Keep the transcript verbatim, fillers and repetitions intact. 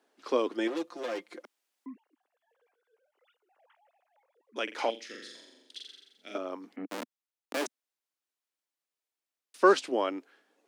cloak, and they look like like cultures. Um, first one